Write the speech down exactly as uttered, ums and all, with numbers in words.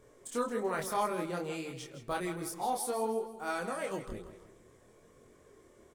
disturbing when I saw it at a young age, but it was also uh, an eye-opening.